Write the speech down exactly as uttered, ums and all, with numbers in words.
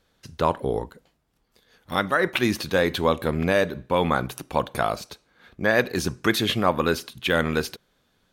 dot org. I'm very pleased today to welcome Ned Bowman to the podcast. Ned is a British novelist, journalist,